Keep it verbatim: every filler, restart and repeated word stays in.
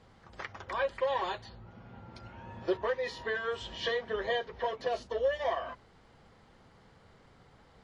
I thought that Britney Spears shaved her head to protest the war.